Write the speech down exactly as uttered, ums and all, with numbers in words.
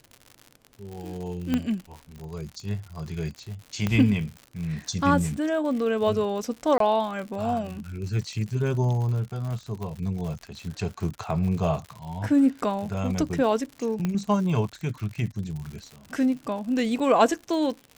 또 응응. 뭐, 뭐가 있지? 어디가 있지? 지디님, 음, 아, 지디님. 지드래곤 노래 맞아. 음, 좋더라, 아, 앨범. 요새 지드래곤을 빼놓을 수가 없는 것 같아. 진짜 그 감각, 어? 그니까. 그다음에 그 어떻게 아직도, 춤선이 어떻게 그렇게 이쁜지 모르겠어. 그니까. 근데 이걸 아직도